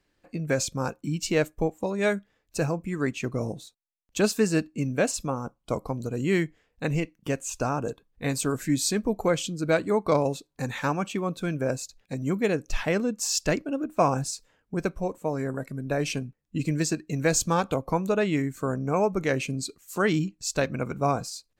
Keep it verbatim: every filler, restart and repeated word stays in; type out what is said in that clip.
InvestSmart E T F portfolio to help you reach your goals. Just visit invest smart dot com dot a u and hit Get Started. Answer a few simple questions about your goals and how much you want to invest, and you'll get a tailored statement of advice with a portfolio recommendation. You can visit invest smart dot com dot a u for a no obligations free statement of advice.